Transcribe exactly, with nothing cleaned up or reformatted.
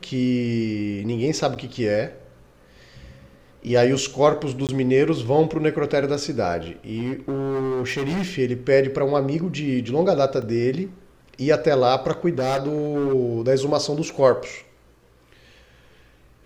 que ninguém sabe o que, que é. E aí os corpos dos mineiros vão para o necrotério da cidade. E o xerife ele pede para um amigo de, de longa data dele ir até lá para cuidar do, da exumação dos corpos.